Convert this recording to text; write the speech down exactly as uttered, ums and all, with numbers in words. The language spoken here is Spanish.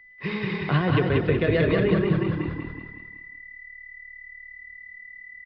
Ah, yo pensé que había algo.